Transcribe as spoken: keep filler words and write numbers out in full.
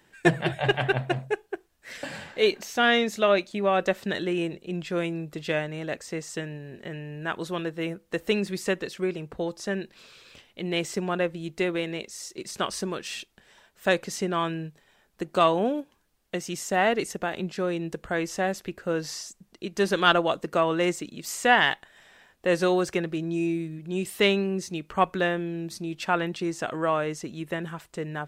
It sounds like you are definitely in, enjoying the journey, Alexis, and, and that was one of the, the things we said that's really important in this. In whatever you're doing, it's it's not so much focusing on the goal, as you said. It's about enjoying the process, because it doesn't matter what the goal is that you've set. There's always going to be new new things, new problems, new challenges that arise that you then have to nav-